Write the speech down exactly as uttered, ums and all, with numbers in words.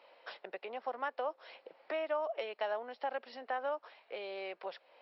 en pequeño formato, pero eh, cada uno está representado eh, pues